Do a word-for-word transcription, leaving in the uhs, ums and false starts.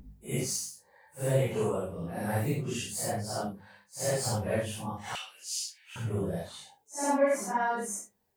is very doable, and I think we should set some set some benchmark targets to do that. Some words about